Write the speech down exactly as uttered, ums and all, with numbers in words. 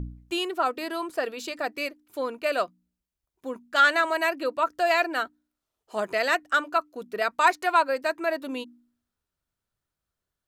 तीन फावटीं room सर्विशीखातीर phone केलो, पूण काना मनार घेवपाक तयार ना. हॉटेलांत आमकां कुत्र्यापाश्ट वागयतात मरे तुमी.